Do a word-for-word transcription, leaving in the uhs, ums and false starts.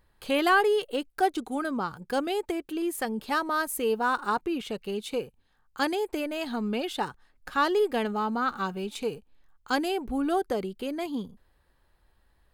ખેલાડી એક જ ગુણમાં ગમે તેટલી સંખ્યામાં સેવા આપી શકે છે અને તેને હંમેશા ખાલી ગણવામાં આવે છે અને ભૂલો તરીકે નહીં.